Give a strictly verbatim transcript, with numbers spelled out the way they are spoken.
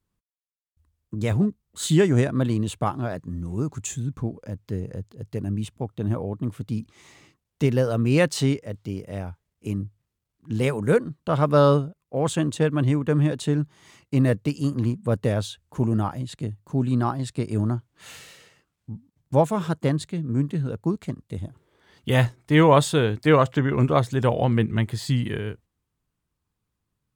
Ja, hun siger jo her, Malene Spanger, at noget kunne tyde på, at, øh, at, at den er misbrugt, den her ordning, fordi det lader mere til, at det er en lav løn, der har været årsagen til, at man hæver dem her til, end at det egentlig var deres kulinariske, kulinariske evner. Hvorfor har danske myndigheder godkendt det her? Ja, det er jo også det, er jo også det vi undrer os lidt over, men man kan sige, øh,